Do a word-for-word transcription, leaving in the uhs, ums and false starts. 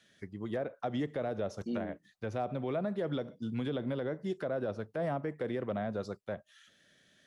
कि वो यार अब ये करा जा सकता है, जैसा आपने बोला ना कि अब लग, मुझे लगने लगा कि ये करा जा सकता है, यहाँ पे एक करियर बनाया जा सकता है।